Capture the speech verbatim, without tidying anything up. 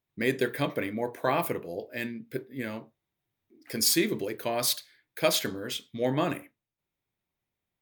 made their company more profitable and, you know, conceivably cost customers more money.